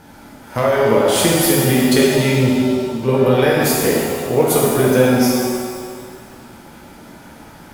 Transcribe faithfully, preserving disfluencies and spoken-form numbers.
However, shifts in the changing global landscape also presents